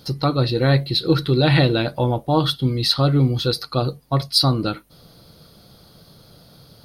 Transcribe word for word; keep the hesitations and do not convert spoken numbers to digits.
aasta tagasi rääkis Õhtulehele oma paastumisharjumusest ka Mart Sander.